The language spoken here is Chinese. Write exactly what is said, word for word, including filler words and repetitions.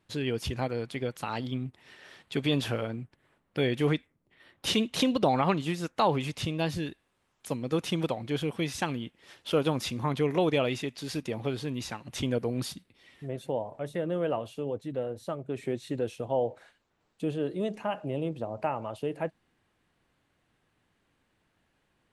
是有其他的这个杂音，就变成对就会听听不懂，然后你就是倒回去听，但是怎么都听不懂，就是会像你说的这种情况，就漏掉了一些知识点或者是你想听的东西。没错，而且那位老师，我记得上个学期的时候，就是因为他年龄比较大嘛，所以他